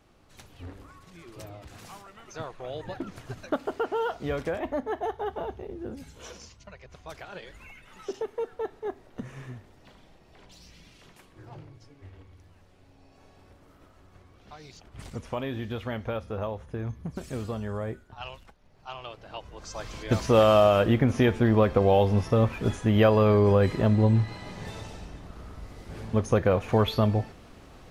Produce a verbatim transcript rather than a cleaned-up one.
You, uh, is there a roll button? You okay? Just trying to get the fuck out of here. What's funny is you just ran past the health too. It was on your right. I don't, I don't know what the health looks like to be honest. It's uh, you can see it through like the walls and stuff. It's the yellow like emblem. Looks like a force symbol.